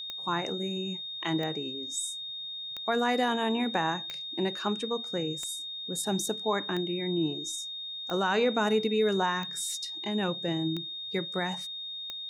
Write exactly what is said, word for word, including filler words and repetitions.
quietly and at ease. Or lie down on your back in a comfortable place with some support under your knees. Allow your body to be relaxed and open, your breath